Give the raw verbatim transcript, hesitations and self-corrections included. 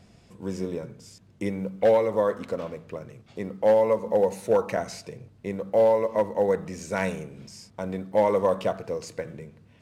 resilience in all of our economic planning, in all of our forecasting, in all of our designs, and in all of our capital spending.